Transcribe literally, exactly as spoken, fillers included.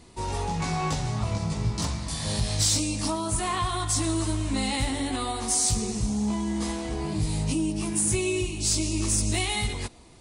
She calls out to the man on the street. He can see she's been